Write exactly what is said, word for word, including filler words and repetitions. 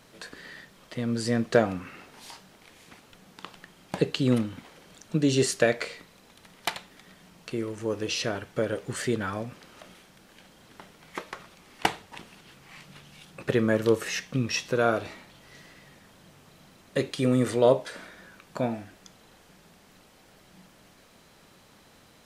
Temos então aqui um, um Digistack, que eu vou deixar para o final. Primeiro vou-vos mostrar aqui um envelope com